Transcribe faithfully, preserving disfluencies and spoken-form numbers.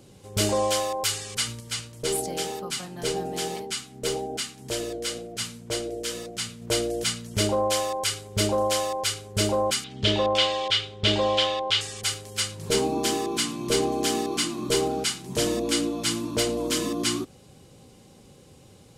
Stay for another minute.